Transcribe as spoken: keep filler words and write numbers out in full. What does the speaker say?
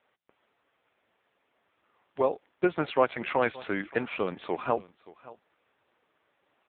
Well, business writing tries to influence or help